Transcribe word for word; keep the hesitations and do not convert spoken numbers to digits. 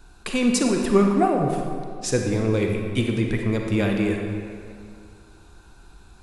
came to it through a grove, said the young lady, eagerly picking up the idea.